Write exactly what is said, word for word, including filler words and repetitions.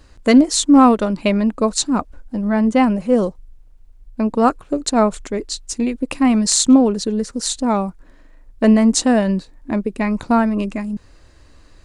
Then it smiled on him and got up and ran down the hill, and Gluck looked after it till it became as small as a little star, and then turned and began climbing again.